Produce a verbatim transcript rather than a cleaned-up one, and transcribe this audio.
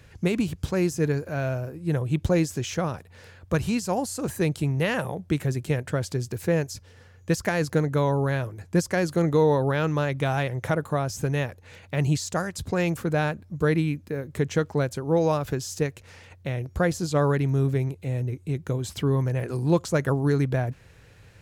Maybe he plays it, uh, you know, he plays the shot. But he's also thinking now, because he can't trust his defense, this guy is going to go around. This guy is going to go around my guy and cut across the net. And he starts playing for that. Brady uh, Tkachuk lets it roll off his stick, and Price is already moving, and it, it goes through him, and it looks like a really bad